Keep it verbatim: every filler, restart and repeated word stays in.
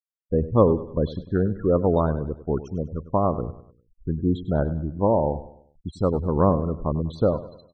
They hoped, by securing to Evelina the fortune of her father, to induce Madame Duval to settle her own upon themselves.